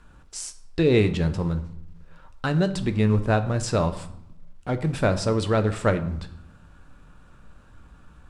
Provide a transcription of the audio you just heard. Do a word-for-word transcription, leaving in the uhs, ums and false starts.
Stay, gentlemen. I meant to begin with that myself. I confess I was rather frightened.